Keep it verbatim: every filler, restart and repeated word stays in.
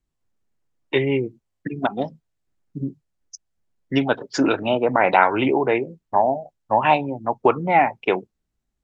Ê, nhưng mà nhé, nhưng mà thật sự là nghe cái bài đào liễu đấy, nó nó hay nha, nó cuốn nha, kiểu